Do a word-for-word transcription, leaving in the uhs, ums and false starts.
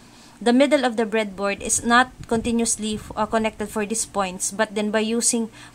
the middle of the breadboard is not continuously uh, connected for these points, but then by using